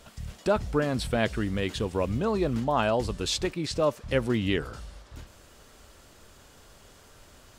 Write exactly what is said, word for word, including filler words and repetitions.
Duck Brand's factory makes over a million miles of the sticky stuff every year.